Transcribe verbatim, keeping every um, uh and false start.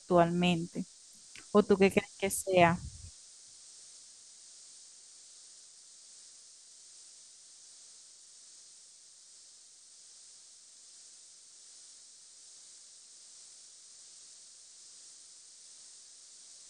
actualmente? ¿O tú qué crees que sea?